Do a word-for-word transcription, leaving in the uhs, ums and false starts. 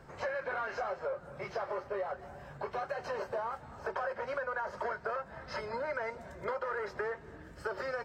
Ce ne deranjează? Nici a fost tăiat. Cu toate acestea, se pare că nimeni nu ne ascultă și nimeni nu dorește să vină